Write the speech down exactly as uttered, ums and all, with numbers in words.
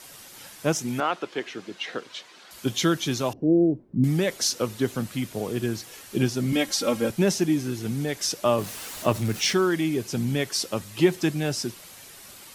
That's not the picture of the church. The church is a whole mix of different people. It is it is a mix of ethnicities. It is a mix of, of maturity. It's a mix of giftedness. It's